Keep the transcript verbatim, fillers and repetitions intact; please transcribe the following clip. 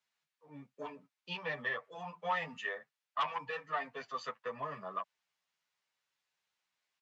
un, un I M M, un O N G, am un deadline peste o săptămână la